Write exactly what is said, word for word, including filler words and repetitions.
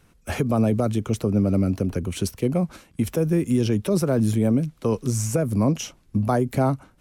chyba najbardziej kosztownym elementem tego wszystkiego i wtedy, jeżeli to zrealizujemy, to z zewnątrz bajka